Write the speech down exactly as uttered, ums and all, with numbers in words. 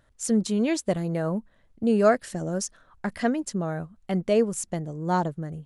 Some juniors that I know, New York fellows, are coming tomorrow, and they will spend a lot of money.